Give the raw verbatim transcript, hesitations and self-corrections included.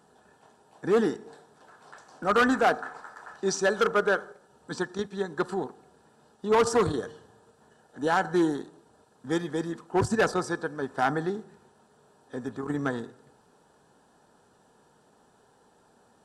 Really, not only that, his elder brother, Mister T P N Ghaffur, he also here. They are the very, very closely associated my family and during my